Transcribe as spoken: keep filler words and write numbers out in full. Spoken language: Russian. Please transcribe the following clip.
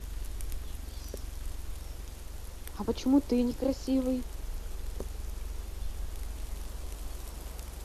А почему ты некрасивый?